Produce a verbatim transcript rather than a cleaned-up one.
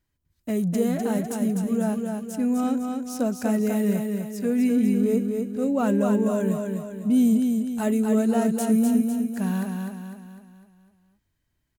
ẹ̀jẹ̀ àti ìbúra tí wọ́n sọ̀kalẹ̀ rẹ̀ sórí ìwé tó wà lọ́wọ́ rẹ̀ bí Ariwoọlá ti ń kà á.